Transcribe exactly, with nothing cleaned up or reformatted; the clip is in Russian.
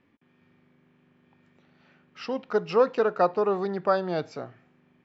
Шутка Джокера, которую вы не поймете.